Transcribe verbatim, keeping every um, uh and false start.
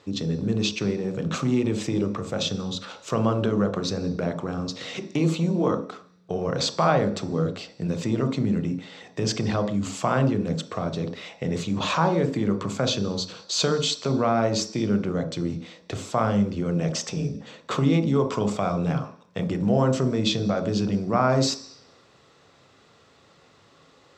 and administrative and creative theater professionals from underrepresented backgrounds. If you work or aspire to work in the theater community, this can help you find your next project. And if you hire theater professionals, search the Rise Theater Directory to find your next team. Create your profile now and get more information by visiting Rise